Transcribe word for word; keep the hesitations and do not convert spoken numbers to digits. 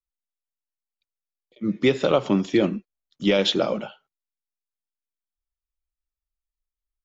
Empieza la función. Ya es la hora.